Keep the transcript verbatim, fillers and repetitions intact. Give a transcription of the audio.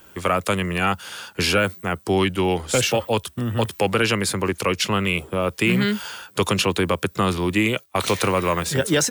vrátane mňa, že pôjdu spo, od, mm-hmm. od pobrežia, my sme boli trojčlenný tým, mm-hmm. dokončilo to iba pätnásť ľudí a to trvá dva mesiace. Ja, ja si